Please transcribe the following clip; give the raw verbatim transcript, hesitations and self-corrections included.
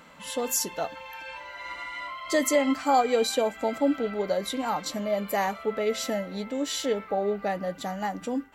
说起的。这件靠右袖缝缝补补的军袄陈列在湖北省宜都市博物馆的展览中，